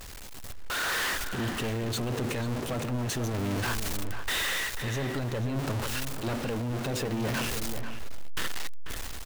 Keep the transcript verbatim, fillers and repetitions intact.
y que solo te quedan cuatro meses de vida. Ese es el planteamiento. La pregunta sería,